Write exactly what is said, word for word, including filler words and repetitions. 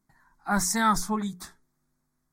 Assez insolite.